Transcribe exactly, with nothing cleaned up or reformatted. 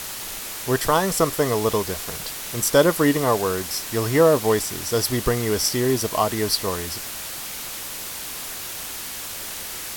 We're trying something a little different. Instead of reading our words, you'll hear our voices as we bring you a series of audio stories